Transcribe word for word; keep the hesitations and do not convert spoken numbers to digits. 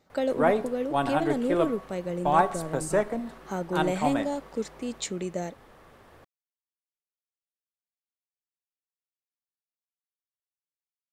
right? one hundred kilobytes per second, uncommon. Kurti churidar